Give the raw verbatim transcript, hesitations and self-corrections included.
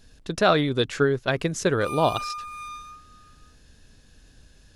To tell you the truth, I consider it lost.